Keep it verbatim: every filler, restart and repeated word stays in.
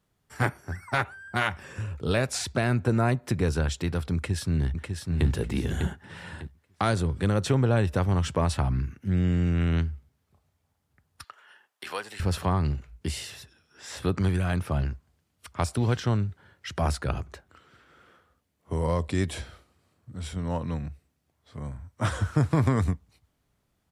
Let's spend the night together steht auf dem Kissen, Kissen hinter dir. Also, Generation beleidigt, darf man noch Spaß haben. Ich wollte dich was fragen. Ich, es wird mir wieder einfallen. Hast du heute schon Spaß gehabt? Ja, geht. Ist in Ordnung. So.